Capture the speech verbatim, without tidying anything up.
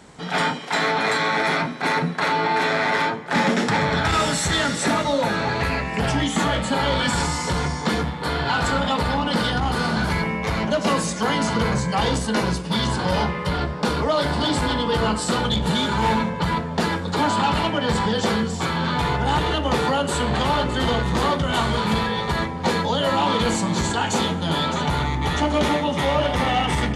Strange, but it was nice and it was peaceful. It really pleased me to be around so many people. Of course, half of them were just visions, and half of them were friends from going through the program with me. Later on, we did some sexy things. Took a couple photographs.